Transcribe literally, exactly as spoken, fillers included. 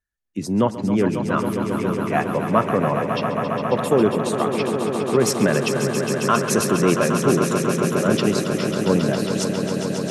is not nearly enough to fill the gap of macro knowledge, portfolio construction, risk management, access to data and tools to financial institutions or investors.